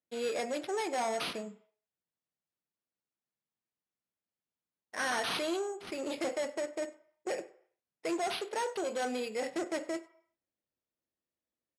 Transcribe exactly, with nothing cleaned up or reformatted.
E é muito legal, assim. Ah, sim, sim. Tem gosto pra tudo, amiga.